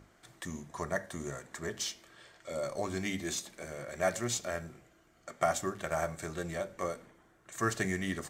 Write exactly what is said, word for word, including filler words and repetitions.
to connect to uh, Twitch. Uh, all you need is uh, an address and a password that I haven't filled in yet, but the first thing you need, of